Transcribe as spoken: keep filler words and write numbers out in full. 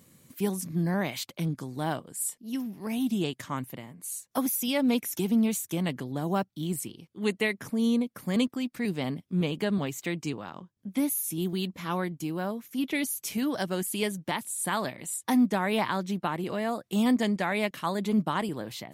feels nourished and glows. You radiate confidence. Osea makes giving your skin a glow-up easy with their clean, clinically proven Mega Moisture Duo. This seaweed-powered duo features two of Osea's best sellers, Undaria Algae Body Oil and Undaria Collagen Body Lotion.